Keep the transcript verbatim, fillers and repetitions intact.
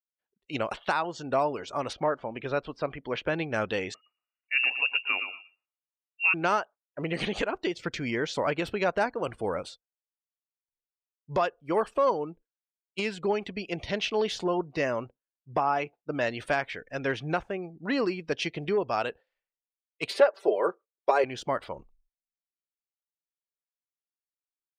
you know, a thousand dollars on a smartphone, because that's what some people are spending nowadays. Not, I mean, you're going to get updates for two years, so I guess we got that going for us. But your phone is going to be intentionally slowed down by the manufacturer, and there's nothing really that you can do about it except for buy a new smartphone.